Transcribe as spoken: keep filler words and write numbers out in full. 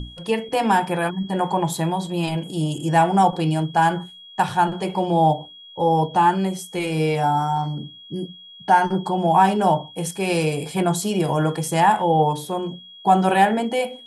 cualquier tema que realmente no conocemos bien y, y da una opinión tan tajante como, o tan, este, am, n- tan como, ay no, es que genocidio o lo que sea, o son, cuando realmente